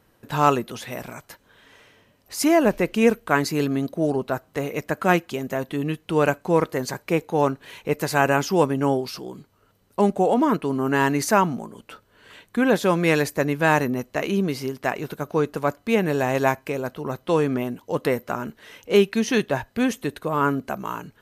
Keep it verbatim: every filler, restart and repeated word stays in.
hallitusherrat, siellä te kirkkain silmin kuulutatte, että kaikkien täytyy nyt tuoda kortensa kekoon, että saadaan Suomi nousuun. Onko oman tunnon ääni sammunut? Kyllä se on mielestäni väärin, että ihmisiltä, jotka koittavat pienellä eläkkeellä tulla toimeen, otetaan. Ei kysytä, pystytkö antamaan.